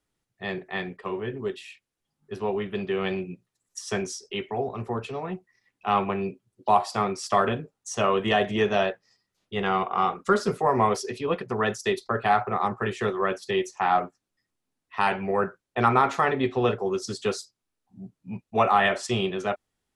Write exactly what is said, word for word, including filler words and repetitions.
and, and COVID, which is what we've been doing since April, unfortunately, um, when lockdown started. So the idea that, you know, um, first and foremost, if you look at the red states per capita, I'm pretty sure the red states have had more, and I'm not trying to be political, this is just what I have seen, is that